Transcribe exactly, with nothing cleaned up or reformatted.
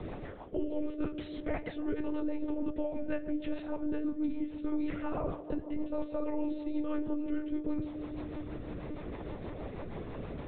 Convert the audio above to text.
all of the specs written on a link on the bottom. Let me just have a little read. So we have an Intel Celeron C nine hundred two point